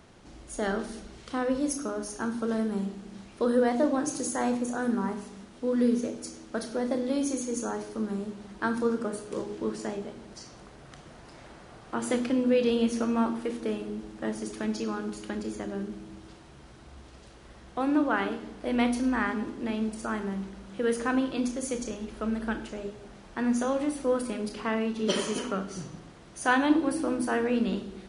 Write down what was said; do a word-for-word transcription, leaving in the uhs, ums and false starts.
Self, carry his cross and follow me. For whoever wants to save his own life will lose it, but whoever loses his life for me and for the gospel will save it. Our second reading is from Mark fifteen, verses twenty-one to twenty-seven. On the way, they met a man named Simon, who was coming into the city from the country, and the soldiers forced him to carry Jesus' cross. Simon was from Cyrene,